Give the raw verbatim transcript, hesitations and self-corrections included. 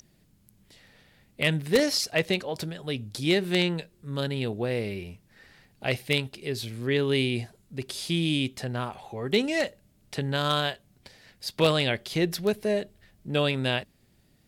And this, I think, ultimately giving money away, I think, is really the key to not hoarding it, to not spoiling our kids with it, knowing that